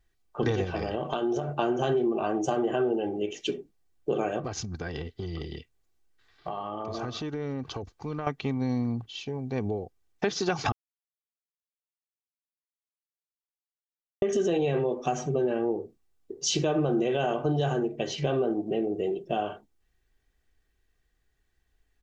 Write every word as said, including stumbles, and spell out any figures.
그렇게 네네네. 가나요? 안사, 안산이면 안산이 하면은 이렇게 쭉 돌아요? 맞습니다. 예, 예, 예. 예. 또 아, 사실은 접근하기는 쉬운데, 뭐, 헬스장 헬스장에 뭐 가서 그냥 시간만 내가 혼자 하니까 시간만 내면 되니까